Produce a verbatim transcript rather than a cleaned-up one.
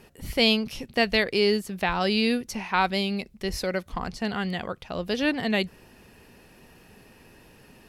think that there is value to having this sort of content on network television, and I